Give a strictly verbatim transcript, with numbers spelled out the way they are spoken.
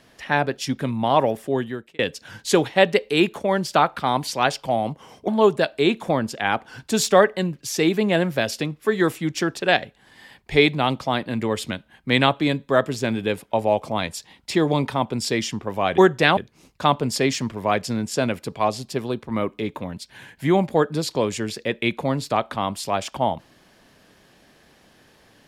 habits you can model for your kids. So head to acorns.com slash calm or load the Acorns app to start in saving and investing for your future today. Paid non-client endorsement. May not be representative of all clients. Tier one compensation provided. Or down compensation provides an incentive to positively promote Acorns. View important disclosures at acorns.com slash calm.